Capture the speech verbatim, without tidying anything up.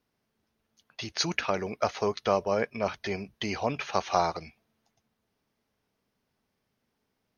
Die Zuteilung erfolgt dabei nach dem d'Hondt-Verfahren.